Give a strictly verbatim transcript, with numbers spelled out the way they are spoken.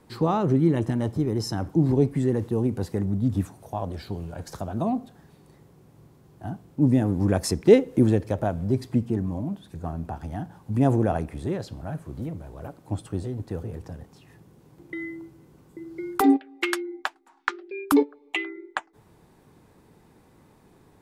Choix, je dis l'alternative, elle est simple. Ou vous récusez la théorie parce qu'elle vous dit qu'il faut croire des choses extravagantes, hein, ou bien vous l'acceptez et vous êtes capable d'expliquer le monde, ce qui n'est quand même pas rien, ou bien vous la récusez, à ce moment-là, il faut dire, ben voilà, construisez une théorie alternative.